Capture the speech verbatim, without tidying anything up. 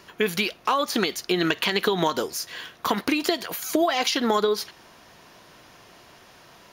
with the ultimate in mechanical models, completed four action models,